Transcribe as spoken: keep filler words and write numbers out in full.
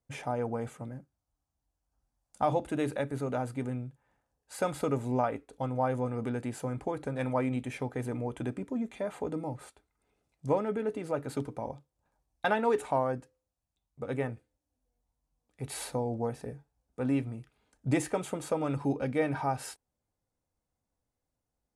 shy away from it. I hope today's episode has given some sort of light on why vulnerability is so important and why you need to showcase it more to the people you care for the most. Vulnerability is like a superpower. And I know it's hard, but again, it's so worth it. Believe me. This comes from someone who, again, has